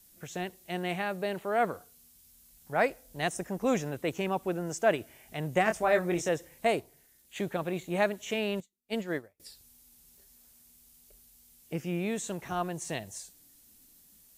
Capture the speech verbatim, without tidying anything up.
percent, and they have been forever. Right? And that's the conclusion that they came up with in the study. And that's why everybody says, hey, shoe companies, you haven't changed injury rates. If you use some common sense,